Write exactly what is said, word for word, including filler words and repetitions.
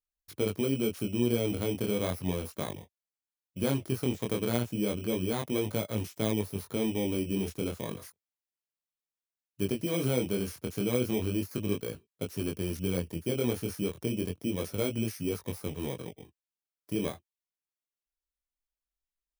sterklai atsidūrė ant Hunterio rasomojo stalo. Jam kišant fotografiją atgal į aplanką ant stalo suskambo laidinis telefonas. Detektyvas Hunteris, specialioji žmogžudysčių grupė, atsiliepė jis beveik tikėdamasis, jog tai detektyvas Radlis ieško savo nuotraukų. Tyla.